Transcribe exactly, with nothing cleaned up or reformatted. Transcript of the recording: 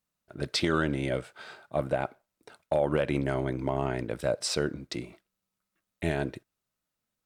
the tyranny of, of that already knowing mind, of that certainty. And